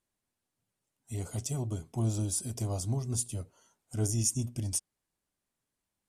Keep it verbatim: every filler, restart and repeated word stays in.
Я хотел бы, пользуясь этой возможностью, разъяснить принципиальный вопрос.